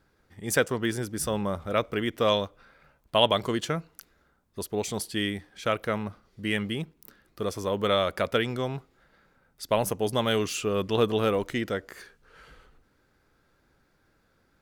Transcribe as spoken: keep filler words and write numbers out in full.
Insight for Business by som rád privítal Pála Bankoviča zo spoločnosti Sharkam bé en bé, ktorá sa zaoberá cateringom. S Pálom sa poznáme už dlhé, dlhé roky, tak